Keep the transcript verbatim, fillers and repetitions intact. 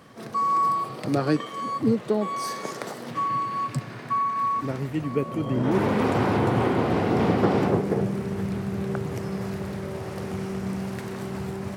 On arrête une tente. L'arrivée du bateau des Moules.